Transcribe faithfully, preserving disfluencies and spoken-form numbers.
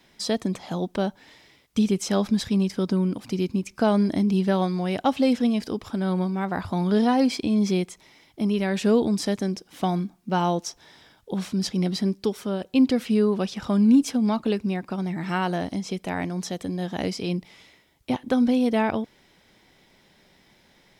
ontzettend helpen, die dit zelf misschien niet wil doen of die dit niet kan en die wel een mooie aflevering heeft opgenomen, maar waar gewoon ruis in zit en die daar zo ontzettend van baalt. Of misschien hebben ze een toffe interview wat je gewoon niet zo makkelijk meer kan herhalen en zit daar een ontzettende ruis in. Ja, dan ben je daar al.